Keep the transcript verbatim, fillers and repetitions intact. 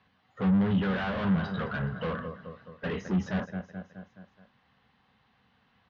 Fue muy llorado nuestro cantor, precisa